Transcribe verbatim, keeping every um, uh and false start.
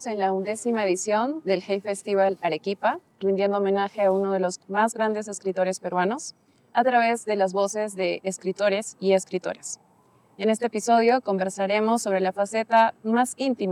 En la undécima edición del Hey Festival Arequipa, rindiendo homenaje a uno de los más grandes escritores peruanos a través de las voces de escritores y escritoras. En este episodio conversaremos sobre la faceta más íntima